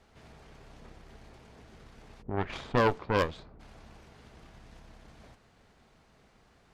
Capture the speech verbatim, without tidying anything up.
We're so close.